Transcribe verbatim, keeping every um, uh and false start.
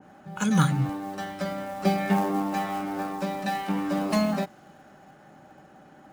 Almagnio.